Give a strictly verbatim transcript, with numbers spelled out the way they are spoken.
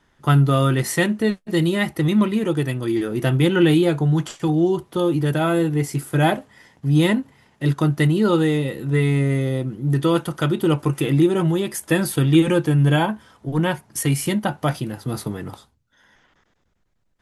Cuando adolescente tenía este mismo libro que tengo yo y también lo leía con mucho gusto y trataba de descifrar bien el contenido de, de, de todos estos capítulos porque el libro es muy extenso, el libro tendrá unas seiscientas páginas más o menos.